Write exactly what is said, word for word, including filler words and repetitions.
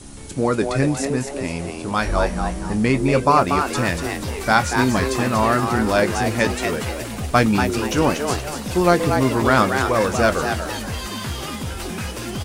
More the tinsmith came to my help and made me a body of tin, fastening my tin arms and legs and head to it by means of joints, so that I could move around as well as ever.